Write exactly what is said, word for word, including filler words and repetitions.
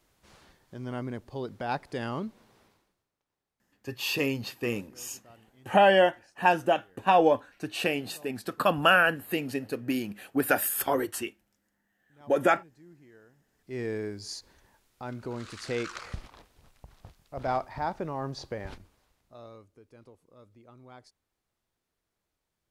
And then I'm going to pull it back down. To change things. Prayer has that power to change things, to command things into being with authority. Now, but that what I'm going to do here is I'm going to take about half an arm span of the dental of the unwaxed